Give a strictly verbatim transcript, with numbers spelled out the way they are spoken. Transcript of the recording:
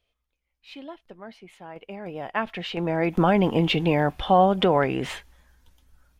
She left the Merseyside area after she married mining engineer Paul Dorries.